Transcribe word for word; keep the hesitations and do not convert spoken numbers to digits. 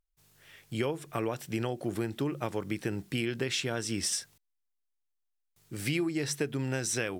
Iov a luat din nou cuvântul, a vorbit în pilde și a zis: Viu este Dumnezeu,